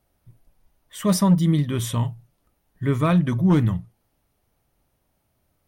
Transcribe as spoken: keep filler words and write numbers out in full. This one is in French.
soixante-dix mille deux cents le Val de Gouhenans